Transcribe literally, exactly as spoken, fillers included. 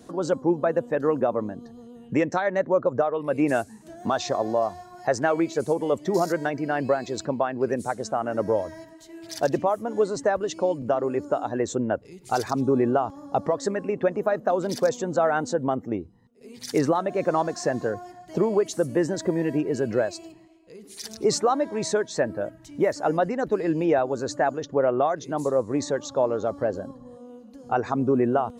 was approved by the federal government. The entire network of Darul Madina, mashallah, has now reached a total of two hundred ninety-nine branches combined within Pakistan and abroad. A department was established called Darul Ifta Ahle Sunnat. Alhamdulillah, approximately twenty-five thousand questions are answered monthly. Islamic Economic Center, through which the business community is addressed. Islamic Research Center. Yes, Al-Madinatul Ilmiya was established where a large number of research scholars are present. Alhamdulillah.